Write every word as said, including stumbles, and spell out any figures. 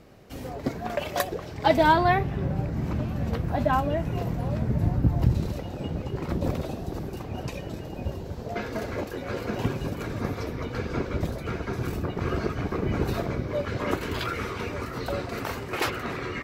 A dollar. A dollar.